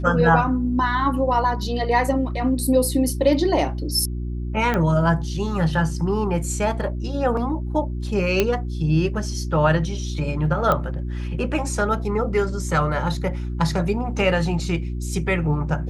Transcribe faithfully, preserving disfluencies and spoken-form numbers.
eu amava o Aladdin. Aliás, é um, é um dos meus filmes prediletos. Era o Aladdin, a Jasmine, etcétera. E eu encoquei aqui com essa história de gênio da lâmpada. E pensando aqui, meu Deus do céu, né? Acho que, acho que a vida inteira a gente se pergunta,